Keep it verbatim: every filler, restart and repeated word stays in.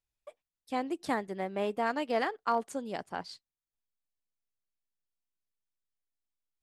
kendi kendine meydana gelen altın yatar.